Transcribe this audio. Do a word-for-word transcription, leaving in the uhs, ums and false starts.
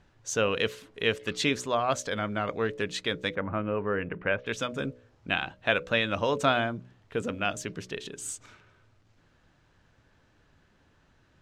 So if if the Chiefs lost and I'm not at work, they're just going to think I'm hungover and depressed or something. Nah, had it playing the whole time because I'm not superstitious.